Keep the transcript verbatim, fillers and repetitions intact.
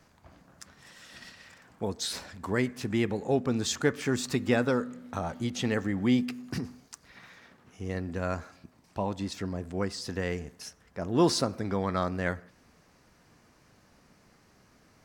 Well, it's great to be able to open the Scriptures together uh, each and every week. and uh, apologies for my voice today. It's got a little something going on there.